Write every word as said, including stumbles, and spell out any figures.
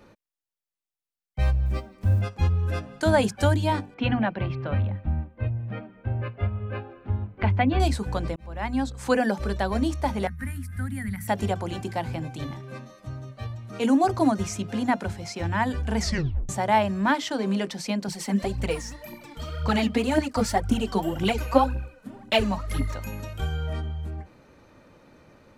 Toda historia tiene una prehistoria. Castañeda y sus contemporáneos fueron los protagonistas de la prehistoria de la sátira política argentina. El humor como disciplina profesional comenzará en mayo de mil ochocientos sesenta y tres, con el periódico satírico burlesco El Mosquito.